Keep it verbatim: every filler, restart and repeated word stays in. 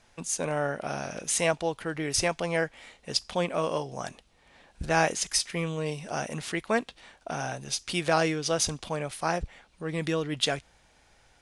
in our uh, sample curve due to sampling error is zero point zero zero one. That is extremely uh, infrequent. Uh, this p-value is less than zero point zero five. We're going to be able to reject